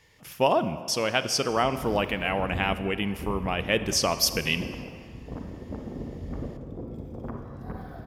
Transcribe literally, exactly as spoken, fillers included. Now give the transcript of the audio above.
Fun. So I had to sit around for like an hour and a half waiting for my head to stop spinning.